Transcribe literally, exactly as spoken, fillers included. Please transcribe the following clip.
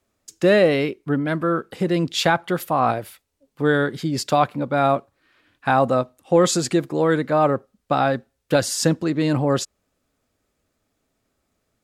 Today, remember hitting chapter five, where he's talking about how the horses give glory to God or by just simply being horses.